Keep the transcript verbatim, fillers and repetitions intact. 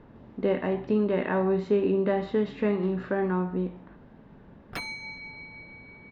that I think that I will say industrial strength in front of it.